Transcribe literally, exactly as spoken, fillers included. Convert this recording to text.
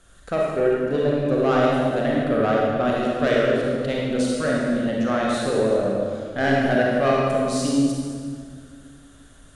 Cuthbert, living the life of an anchorite by his prayers, obtained a spring in a dry soil, and had a crop from seeds